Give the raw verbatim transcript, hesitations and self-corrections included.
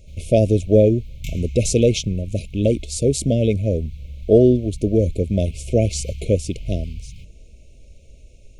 The father's woe and the desolation of that late so smiling home, all was the work of my thrice accursed hands.